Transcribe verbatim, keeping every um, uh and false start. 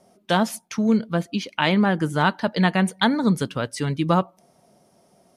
das tun, was ich einmal gesagt habe, in einer ganz anderen Situation, die überhaupt